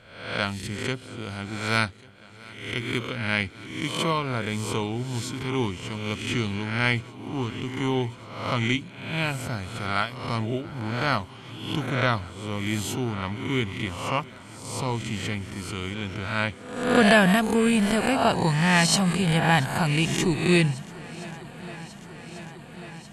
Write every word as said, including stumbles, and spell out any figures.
đang tranh chấp giữa hai quốc gia. Cách tiếp cận này được cho là đánh dấu một sự thay đổi trong lập trường lâu nay của Tokyo, khẳng định Nga phải trả lại toàn bộ bốn đảo thuộc quần đảo do Liên Xô nắm quyền kiểm soát sau chiến tranh thế giới lần thứ hai. Quần đảo Nam Kurin theo cách gọi của Nga, trong khi Nhật Bản khẳng định chủ quyền.